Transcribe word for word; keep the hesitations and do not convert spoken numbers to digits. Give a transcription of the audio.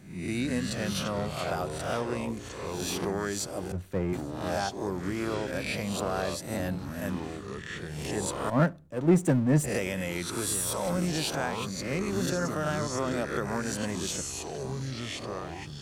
Be intentional about telling the stories of the faith that were real, that changed lives, and and kids aren't, at least in this day and age, with so many distractions. Maybe when Jennifer and I were growing up, there weren't as many distractions.